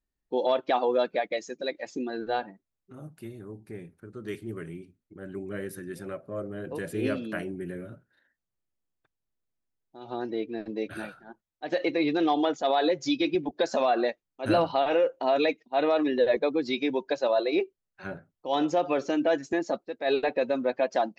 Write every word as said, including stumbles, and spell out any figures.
को और क्या होगा क्या कैसे, तो लाइक ऐसी मजेदार है। ओके ओके, फिर तो देखनी पड़ेगी। मैं लूंगा ये सजेशन आपका, और मैं जैसे ओके। ही आप टाइम मिलेगा। हाँ हाँ, देखना देखना देखना। अच्छा, ये तो ये तो नॉर्मल सवाल है, जीके की बुक का सवाल है। मतलब हाँ हर हर लाइक हर बार मिल जाएगा, कोई जीके की बुक का सवाल है ये। हाँ। कौन सा पर्सन था जिसने सबसे पहला कदम रखा चांद